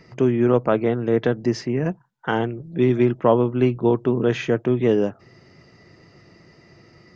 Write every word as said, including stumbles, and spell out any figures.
to Europe again later this year, and we will probably go to Russia together.